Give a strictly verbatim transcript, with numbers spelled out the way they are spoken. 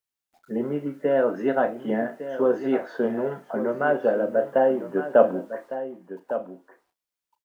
Les militaires irakiens choisirent ce nom en hommage à la bataille de Tabouk.